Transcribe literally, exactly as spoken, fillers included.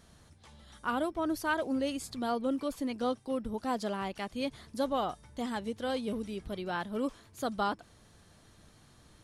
आरोप अनुसार उनले इस्ट मेलबर्नको सिनेगगको ढोका जलाएका थिए जब त्यहाँभित्र यहुदी परिवारहरू सब्बात